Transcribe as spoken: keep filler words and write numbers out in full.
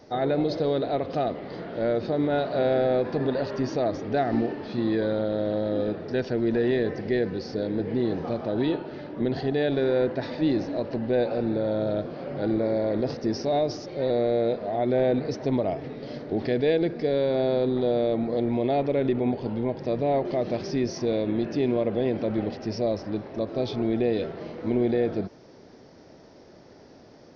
على مستوى الأرقام فما طب الاختصاص دعمه في ثلاثة ولايات قابس مدنين تطاوين من خلال تحفيز أطباء الاختصاص على الاستمرار، وكذلك المناظرة اللي بمقتضاها وقع تخصيص مئتين وأربعين طبيب اختصاص ل ثلاثة عشر ولاية من ولايات